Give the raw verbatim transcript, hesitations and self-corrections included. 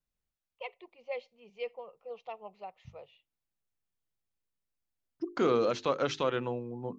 O que é que tu quiseste dizer com que eles estavam a gozar com os fãs? Porque a, histó- a história não, não,